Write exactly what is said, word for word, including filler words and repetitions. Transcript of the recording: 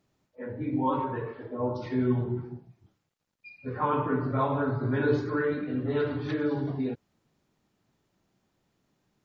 and he wanted it to go to the conference of elders, the ministry, and then to the